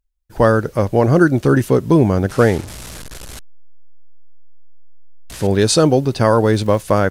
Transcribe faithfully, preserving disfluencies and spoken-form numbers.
required a one hundred thirty foot boom on the crane. Fully assembled, the tower weighs about five